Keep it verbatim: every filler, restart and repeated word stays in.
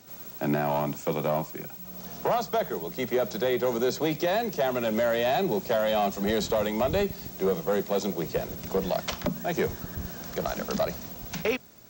And now on to Philadelphia. Ross Becker will keep you up to date over this weekend. Cameron and Marianne will carry on from here starting Monday. Do have a very pleasant weekend. Good luck. Thank you. Good night, everybody.